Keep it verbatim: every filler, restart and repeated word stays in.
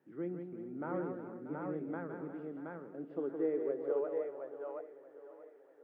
drinking, marrying, marrying, marrying, until the day when Noah